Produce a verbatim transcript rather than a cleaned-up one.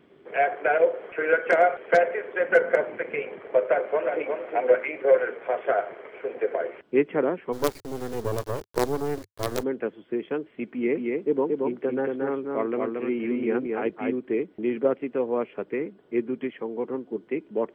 এক নায়ক স্বৈরাচার ফ্যাসিস্ট নেতার কাছ থেকেই বা তার গণাই আমরা এই ধরনের ভাষা শুনতে পাই। এছাড়া সংবাদ সম্মেলনে বলা হয় কমনওয়েলথ পার্লামেন্ট অ্যাসোসিয়েশন সিপিএ এবং ইন্টারন্যাশনাল পার্লামেন্টারি ইউনিয়ন আইপিইউ তে নির্বাচিত হওয়ার সাথে এ দুটি সংগঠন কর্তৃক